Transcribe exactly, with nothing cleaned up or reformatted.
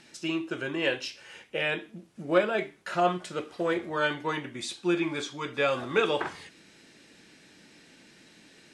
sixteenth of an inch. And when I come to the point where I'm going to be splitting this wood down the middle,